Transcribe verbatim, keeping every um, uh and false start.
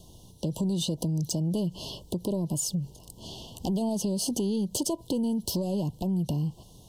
네, 보내주셨던 문자인데 못 들어가 봤습니다. 안녕하세요 수디. 투잡되는 두 아이 아빠입니다.